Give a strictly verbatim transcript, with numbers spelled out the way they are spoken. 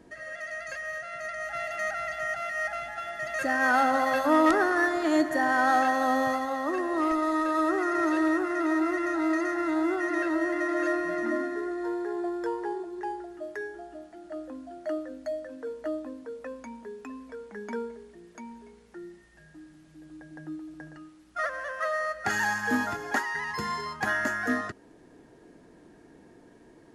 เจ้าเจ้า